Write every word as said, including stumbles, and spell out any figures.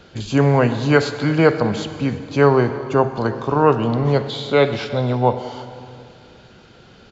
Зимой ест, летом спит, делает теплой крови нет, сядешь на него